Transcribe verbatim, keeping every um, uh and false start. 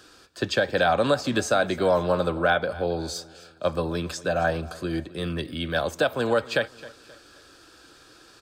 to check it out, unless you decide to go on one of the rabbit holes of the links that I include in the email. It's definitely worth checking.